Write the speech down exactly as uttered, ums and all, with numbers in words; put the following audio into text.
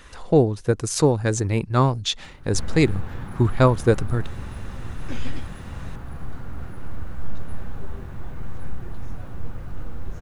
hold that the soul has innate knowledge, as Plato, who held that the bird